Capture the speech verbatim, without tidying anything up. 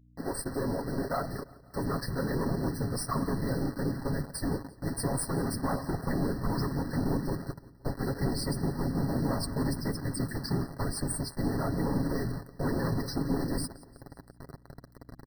Ułożyłem mowy radio. To znaczy danego budżet do samego interkonekciju, gdje osvojena smatru koji mu je pružen putem Bluetooth. Operativni sistem koji mogu vas koristiti specifičnu, ali se u suštini radi o redu. Ovo je neobičan uređaj.